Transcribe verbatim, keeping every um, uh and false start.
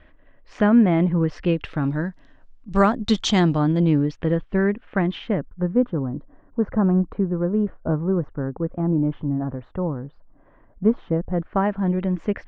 Some men who escaped from her brought de Chambon the news that a third French ship, the Vigilant, was coming to the relief of Louisbourg with ammunition and other stores. This ship had five hundred six